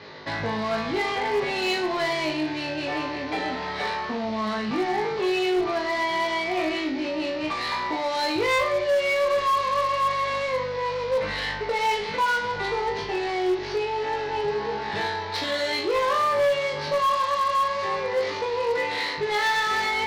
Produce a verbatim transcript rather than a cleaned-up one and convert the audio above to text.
我愿意为你，我愿意为你，我愿意为你被放逐天际。只要你专心，那爱